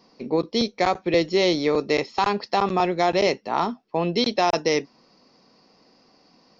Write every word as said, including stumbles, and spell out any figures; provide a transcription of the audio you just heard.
Gotika preĝejo de Sankta Margareta, fondita de